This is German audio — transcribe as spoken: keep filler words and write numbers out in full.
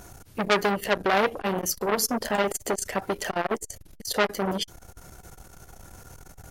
Über den Verbleib eines großen Teils des Kapitals ist heute nicht